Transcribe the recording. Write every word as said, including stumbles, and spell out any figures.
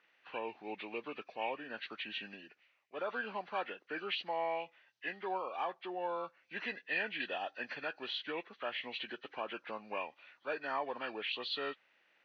pro who will deliver the quality and expertise you need. Whatever your home project, big or small, indoor or outdoor, you can Angie that and connect with skilled professionals to get the project done well. Right now, what on my wish list is